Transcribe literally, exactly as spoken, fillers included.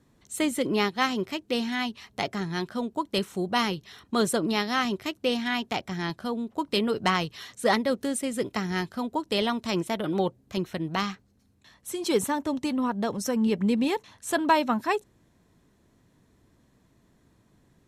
Xây dựng nhà ga hành khách D hai tại cảng hàng không quốc tế Phú Bài, mở rộng nhà ga hành khách D hai tại cảng hàng không quốc tế Nội Bài, dự án đầu tư xây dựng cảng hàng không quốc tế Long Thành giai đoạn một thành phần ba. Xin chuyển sang thông tin hoạt động doanh nghiệp niêm yết, sân bay vắng khách.